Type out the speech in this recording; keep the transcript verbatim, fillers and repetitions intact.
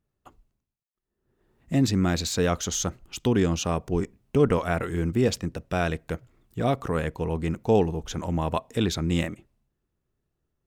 Ensimmäisessä jaksossa studioon saapui Dodo ry:n viestintäpäällikkö ja agroekologin koulutuksen omaava Elisa Niemi.